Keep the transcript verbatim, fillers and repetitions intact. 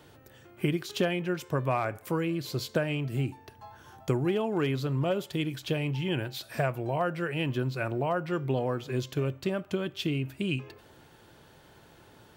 Heat exchangers provide free, sustained heat. The real reason most heat exchange units have larger engines and larger blowers is to attempt to achieve heat